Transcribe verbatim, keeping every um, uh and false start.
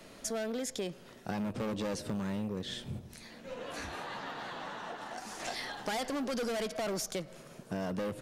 Свой английский? I apologize for my English. Поэтому буду говорить по-русски. Uh,